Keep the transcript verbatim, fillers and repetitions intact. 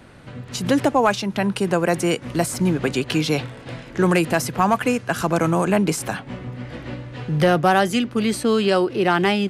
چې دلته په واشنگټن کې د ورځې لس نیمې بجې کېږي. لومړی تاسې پام وکړئ د خبرونو لنډیز ته. د برازیل پولیسو یو ایرانی